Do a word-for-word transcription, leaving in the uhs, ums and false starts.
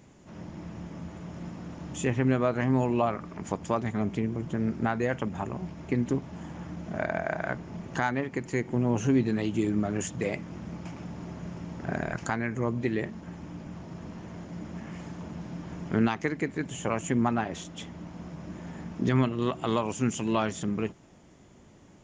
শেখ ইবনে বাজ রাহিমাহুল্লাহর ফতোয়া দেখলাম, তিনি বলছেন না দেওয়াটা ভালো, কিন্তু কানের ক্ষেত্রে কোনো অসুবিধা নেই। যে মানুষ দেয় কানের ড্রপ দিলে, নাকের ক্ষেত্রে তো সরাসরি মানা এসছে, যেমন আল্লাহ রাসূল সাল্লাল্লাহু আলাইহি ওয়াসাল্লাম বলে